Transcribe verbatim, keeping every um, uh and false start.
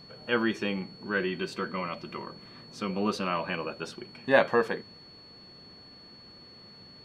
everything ready to start going out the door. So Melissa and I will handle that this week. Yeah, perfect.